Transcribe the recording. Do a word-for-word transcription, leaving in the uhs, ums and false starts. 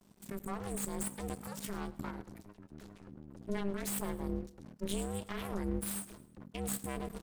Performances in the Cultural Park. Number seven, Gili Islands. Instead of